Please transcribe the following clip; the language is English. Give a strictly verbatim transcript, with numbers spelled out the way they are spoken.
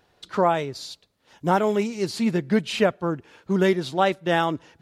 Christ. Not only is he the good shepherd who laid his life down